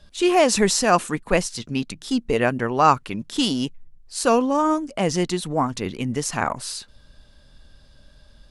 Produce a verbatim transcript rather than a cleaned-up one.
She has herself requested me to keep it under lock and key so long as it is wanted in this house.